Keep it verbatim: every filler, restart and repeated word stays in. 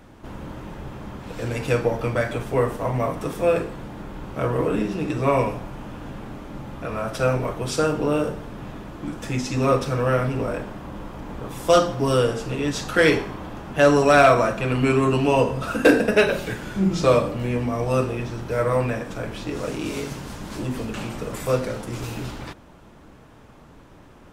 And they kept walking back and forth. I'm like, what the fuck? Like, bro, what are these niggas on? And I tell him, like, what's up, blood? T C Love turn around, he like, fuck Bloods, nigga, it's Crip. Hella loud, like in the middle of the mall. So me and my little niggas just got on that type shit, like, yeah, we finna beat the fuck out these niggas.